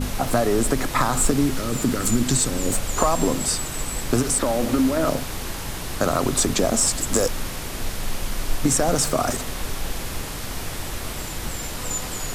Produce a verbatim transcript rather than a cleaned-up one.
That is, the capacity of the government to solve problems. Does it solve them well? And I would suggest that be satisfied.